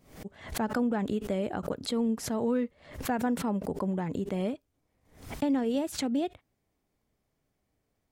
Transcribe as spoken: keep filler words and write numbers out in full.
và Công đoàn Y tế ở quận trung Seoul và văn phòng của Công đoàn Y tế. en i ét cho biết